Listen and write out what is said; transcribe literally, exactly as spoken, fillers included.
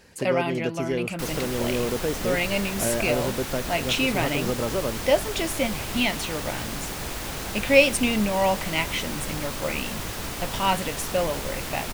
around your learning comes into play. Learning a new skill, like Qi running, doesn't just enhance your runs. It creates new neural connections in your brain, a positive spillover effect.